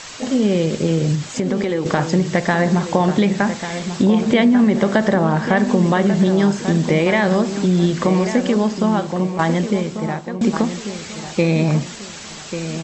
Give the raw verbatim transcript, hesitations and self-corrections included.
Eh, eh, siento que la educación está cada vez más compleja y este año me toca trabajar con varios niños integrados y como sé que vos sos acompañante terapéutico, eh,